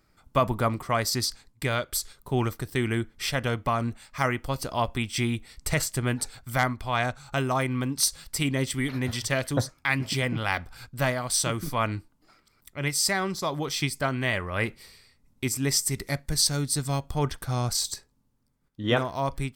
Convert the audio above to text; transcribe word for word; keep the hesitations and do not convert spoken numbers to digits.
Bubblegum Crisis, GURPS, Call of Cthulhu, Shadowbun, Harry Potter R P G, Testament, Vampire, Alignments, Teenage Mutant Ninja Turtles, and GenLab. They are so fun. And it sounds like what she's done there, right, is listed episodes of our podcast. Yeah. Our R P